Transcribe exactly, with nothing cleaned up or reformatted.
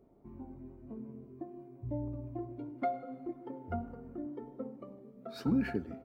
Слышали?